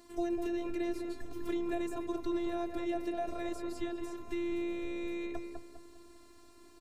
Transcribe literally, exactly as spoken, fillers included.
Fuente de ingresos, brindar esa oportunidad mediante las redes sociales.